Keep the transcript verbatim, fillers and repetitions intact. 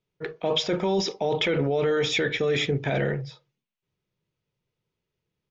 Obstacles altered water circulation patterns.